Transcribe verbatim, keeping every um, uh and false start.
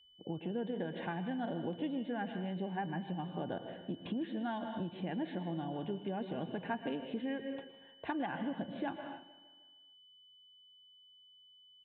我觉得这个茶真的，我最近这段时间就还蛮喜欢喝的。以平时呢，以前的时候呢，我就比较喜欢喝咖啡，其实他们俩就很像。